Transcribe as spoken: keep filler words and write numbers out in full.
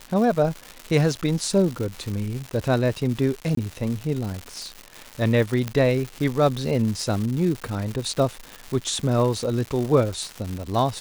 However, he has been so good to me that I let him do anything he likes, and every day he rubs in some new kind of stuff which smells a little worse than the last